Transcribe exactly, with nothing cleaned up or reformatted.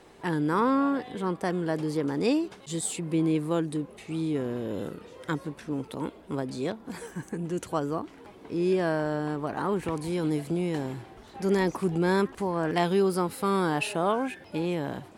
un an, j'entame la deuxième année. Je suis bénévole depuis euh, un peu plus longtemps, on va dire, deux trois ans. Et euh, voilà, aujourd'hui on est venu euh, donner un coup de main pour la rue aux enfants à Chorges et euh,